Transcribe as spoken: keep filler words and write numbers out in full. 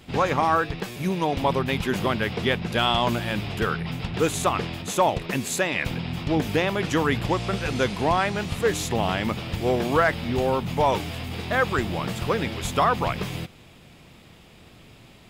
Play hard, you know Mother Nature's going to get down and dirty. The sun, salt, and sand will damage your equipment, and the grime and fish slime will wreck your boat. Everyone's cleaning with Starbright.